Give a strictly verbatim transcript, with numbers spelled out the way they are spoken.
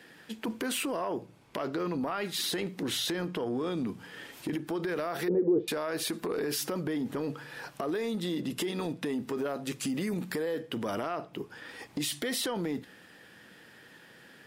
do pessoal, pagando mais de cem por cento ao ano, que ele poderá renegociar esse, esse também. Então, além de, de quem não tem, poderá adquirir um crédito barato, especialmente